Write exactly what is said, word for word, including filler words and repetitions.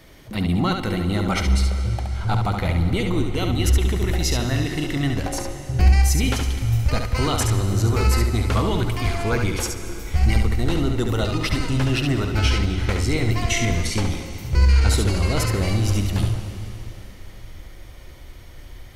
Аниматоры не обошлось. А пока они бегают, дам несколько профессиональных рекомендаций. Цветики, так ласково называют цветных баллонок их владельцев, необыкновенно добродушны и нежны в отношении хозяина и членов семьи. Особенно ласковы они с детьми.